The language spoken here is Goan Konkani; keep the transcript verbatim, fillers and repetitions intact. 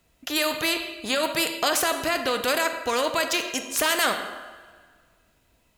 येवपी येवपी असभ्य दोतोराक पळोवपाची इत्सा ना.